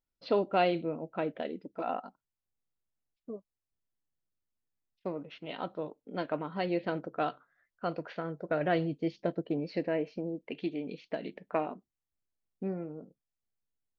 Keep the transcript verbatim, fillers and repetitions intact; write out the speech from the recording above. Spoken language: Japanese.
紹介文を書いたりとか、そうそうですね。あと、なんかまあ俳優さんとか監督さんとか来日した時に取材しに行って記事にしたりとか、うん。